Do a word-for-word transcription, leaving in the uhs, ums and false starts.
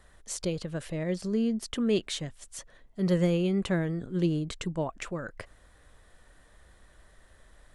State of affairs leads to makeshifts, and they in turn lead to botch work.